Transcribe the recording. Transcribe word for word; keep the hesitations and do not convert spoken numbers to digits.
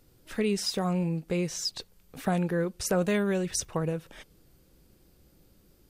pretty strong-based friend group, so they're really supportive.